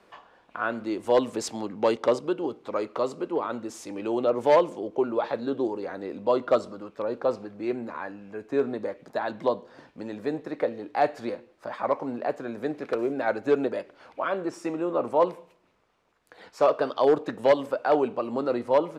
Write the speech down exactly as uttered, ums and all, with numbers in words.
عندي فالف اسمه الباي كاسبيد والتراي كاسبيد، وعندي السيميلونر فالف، وكل واحد له دور. يعني الباي كاسبيد والتراي كاسبيد بيمنع الريتيرن باك بتاع البلد من الفنتريكال للاتريا، فيحركه من الاتريا للفنتريكال ويمنع الريتيرن باك. وعندي السيميلونر فالف سواء كان اورتيك فالف او البلمونري فالف،